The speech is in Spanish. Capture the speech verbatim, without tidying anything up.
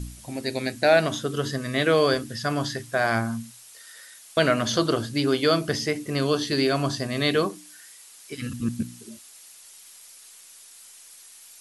Como te comentaba, nosotros en enero empezamos esta, bueno, nosotros, digo yo, empecé este negocio, digamos, en enero. En-